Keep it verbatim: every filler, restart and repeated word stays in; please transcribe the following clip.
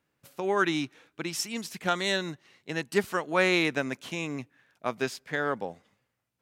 authority, but he seems to come in in a different way than the king of this parable.